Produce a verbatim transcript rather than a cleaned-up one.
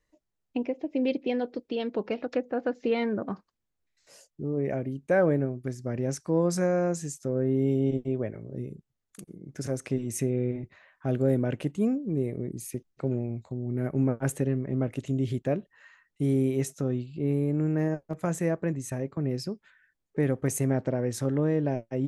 ¿En qué estás invirtiendo tu tiempo? ¿Qué es lo que estás haciendo? Uy, ahorita, bueno, pues varias cosas. Estoy, bueno, eh, tú sabes que hice algo de marketing, de- hice como, como una- un máster en, en marketing digital y estoy en una fase de aprendizaje con eso, pero pues se me atravesó lo de la